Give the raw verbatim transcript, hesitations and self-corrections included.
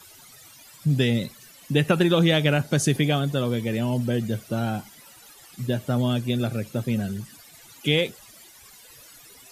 de, de esta trilogía, que era específicamente lo que queríamos ver. Ya está, ya estamos aquí en la recta final. ¿Qué,